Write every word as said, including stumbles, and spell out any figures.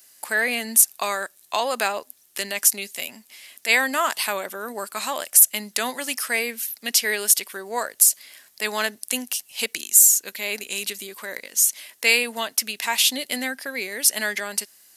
Aquarians are all about the next new thing. They are not, however, workaholics and don't really crave materialistic rewards. They want to think hippies, okay, the age of the Aquarius. They want to be passionate in their careers and are drawn to